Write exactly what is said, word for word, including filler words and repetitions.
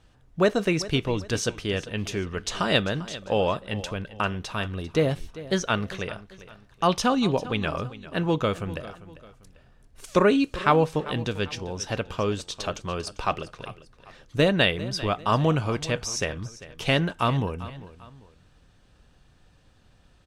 Whether these people disappeared into retirement or into an untimely death is unclear. I'll tell you what we know, and we'll go from there. Three powerful individuals had opposed Thutmose publicly. Their names were Amunhotep Sem, Ken Amun,